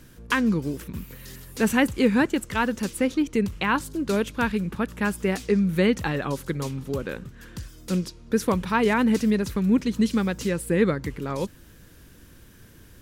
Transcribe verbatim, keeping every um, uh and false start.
angerufen. Das heißt, ihr hört jetzt gerade tatsächlich den ersten deutschsprachigen Podcast, der im Weltall aufgenommen wurde. Und bis vor ein paar Jahren hätte mir das vermutlich nicht mal Matthias selber geglaubt.